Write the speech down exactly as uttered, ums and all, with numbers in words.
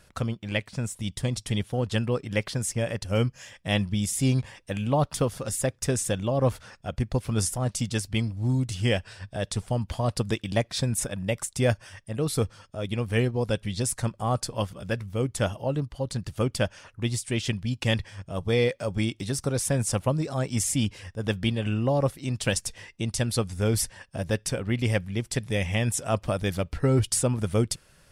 coming elections, the twenty twenty-four general elections here at home, and we're seeing a lot of uh, sectors, a lot of uh, people from the society just being wooed here uh, to form part of the elections uh, next year. And also, uh, you know, very well that we just come out of uh, that voter, all-important voter registration weekend, uh, where uh, we just got a sense uh, from the I E C that there've been a lot of interest in terms of those uh, that uh, really have lifted their hands up. Uh, they've approached some of the vote